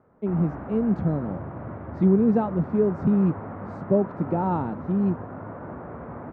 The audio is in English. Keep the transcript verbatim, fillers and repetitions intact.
his internal. See, when he was out in the fields, he spoke to God. He